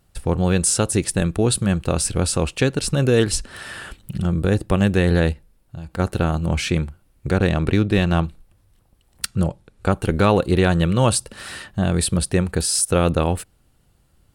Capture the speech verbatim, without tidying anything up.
Formula viens sacīkstiem posmiem tās ir vesels četras nedēļas, bet pa nedēļai katrā no šīm garajām brīvdienām no katra gala ir jāņem nost, vismaz tiem, kas strādā